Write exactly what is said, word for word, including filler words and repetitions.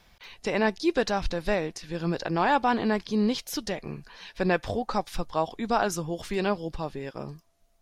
Der Energiebedarf der Welt wäre mit erneuerbaren Energien nicht zu decken, wenn der Pro-Kopf-Verbrauch überall so hoch wie in Europa wäre.